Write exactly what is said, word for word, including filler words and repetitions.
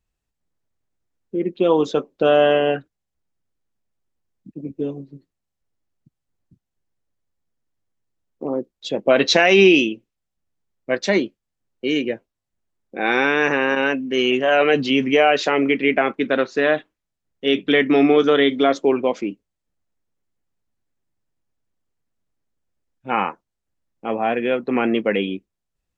फिर क्या हो सकता है? फिर क्या हो सकता है? अच्छा, परछाई। परछाई। ठीक है। हाँ हाँ, देखा, मैं जीत गया। आज शाम की ट्रीट आपकी तरफ से है। एक प्लेट मोमोज और एक ग्लास कोल्ड कॉफी। हाँ। अब हार गए, अब तो माननी पड़ेगी।